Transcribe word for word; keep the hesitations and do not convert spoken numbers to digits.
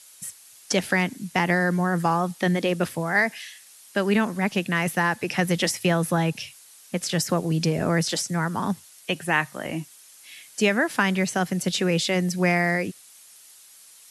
different, better, more evolved than the day before. But we don't recognize that because it just feels like it's just what we do or it's just normal. Exactly. Do you ever find yourself in situations where